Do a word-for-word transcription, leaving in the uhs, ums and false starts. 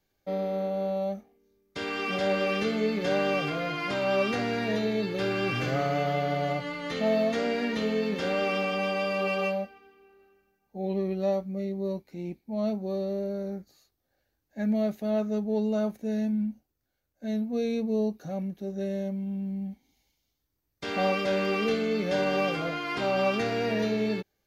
All who love me will keep my words, and my Father will love them, and we will come to them. Alleluia, alleluia.